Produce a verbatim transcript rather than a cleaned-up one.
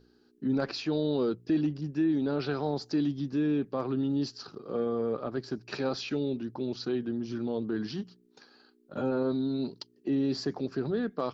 une action euh, téléguidée, une ingérence téléguidée par le ministre euh, avec cette création du Conseil des musulmans de Belgique. Euh, et c'est confirmé par